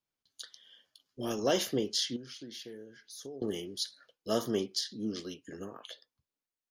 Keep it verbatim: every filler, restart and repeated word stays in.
While lifemates usually share soul names, lovemates usually do not.